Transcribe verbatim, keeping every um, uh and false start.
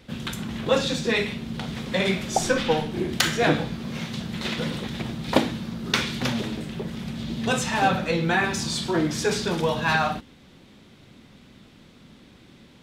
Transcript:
Let's just take a simple example. Let's have a mass spring system. We'll have